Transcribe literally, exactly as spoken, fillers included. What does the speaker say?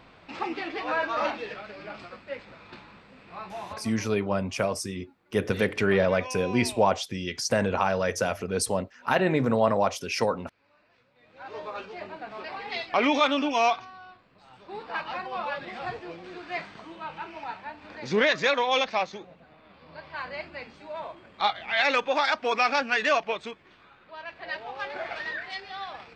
Usually when Chelsea get the victory, I like to at least watch the extended highlights after this one. I didn't even want to watch the shortened.